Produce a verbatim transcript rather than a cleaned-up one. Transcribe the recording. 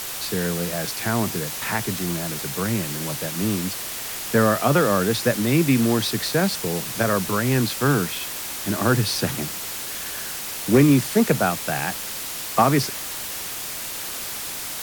necessarily as talented at packaging that as a brand and what that means. There are other artists that may be more successful that are brands first and artists second. When you think about that, obviously,